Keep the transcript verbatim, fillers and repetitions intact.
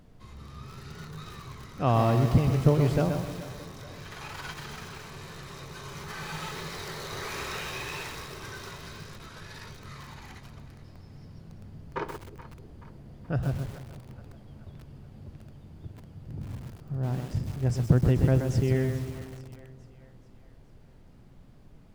Aw, uh, you can't control it yourself? Alright, we got some birthday presents here.